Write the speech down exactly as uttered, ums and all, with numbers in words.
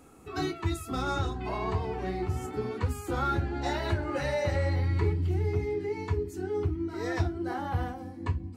Make me smile always through the sun and rain. You came into my yeah. life.